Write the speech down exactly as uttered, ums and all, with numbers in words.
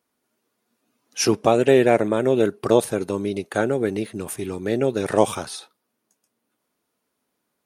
Su padre era hermano del prócer dominicano Benigno Filomeno de Rojas.